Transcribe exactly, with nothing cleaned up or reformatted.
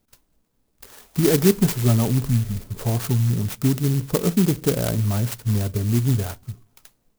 Die Ergebnisse seiner umfangreichen Forschungen und Studien veröffentlichte er in meist mehrbändigen Werken.